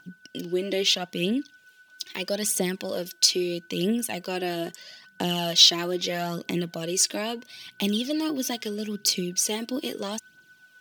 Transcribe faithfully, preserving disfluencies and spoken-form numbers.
window shopping, I got a sample of two things. I got a, a shower gel and a body scrub. And even though it was like a little tube sample, it lasted